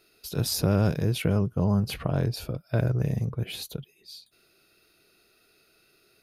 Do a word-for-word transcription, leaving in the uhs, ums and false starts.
The Sir Israel Gollancz Prize for Early English Studies.